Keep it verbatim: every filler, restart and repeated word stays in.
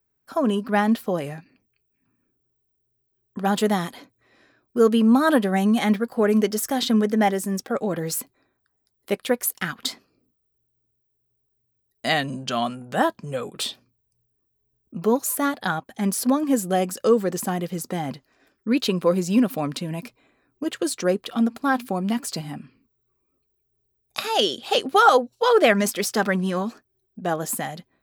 Coney Grandfoyer. Roger that. We'll be monitoring and recording the discussion with the medicines per orders. Victrix out. And on that note... Bull sat up and swung his legs over the side of his bed, reaching for his uniform tunic, which was draped on the platform next to him. Hey, hey, whoa, whoa there, Mister Stubborn Mule, Bella said,